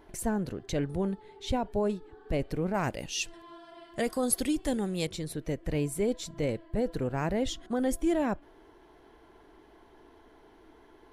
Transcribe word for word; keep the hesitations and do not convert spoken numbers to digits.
Alexandru cel Bun și apoi Petru Rareș. Reconstruită în o mie cinci sute treizeci de Petru Rareș, mănăstirea